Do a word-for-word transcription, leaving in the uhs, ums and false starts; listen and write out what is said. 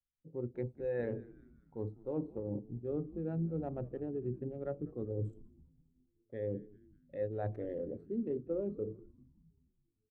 porque es que es costoso. Yo estoy dando la materia de diseño gráfico dos, que es la que le sigue y todo eso.